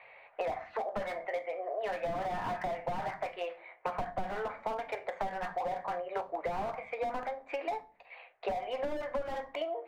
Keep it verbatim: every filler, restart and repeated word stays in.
era súper entretenido, y ahora acá igual, hasta que nos faltaron los fomes que empezaron a jugar con hilo curado, que se llama acá en Chile, que al hilo del volantín